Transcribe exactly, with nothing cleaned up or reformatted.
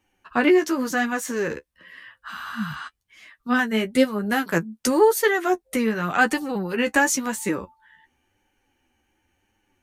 ありがとうございます。はあ。まあね、でもなんかどうすればっていうのは、あ、でもレターしますよ。